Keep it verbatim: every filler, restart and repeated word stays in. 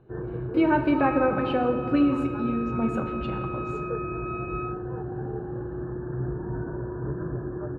If you have feedback about my show, please use my social channels.